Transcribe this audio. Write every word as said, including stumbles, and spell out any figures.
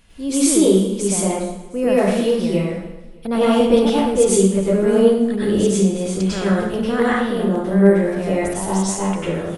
You see, he said, we are few here, and I have been kept busy with the brewing uneasiness in town and cannot handle the murder affair satisfactorily.